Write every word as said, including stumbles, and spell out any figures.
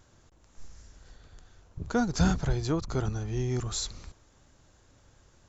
когда пройдет коронавирус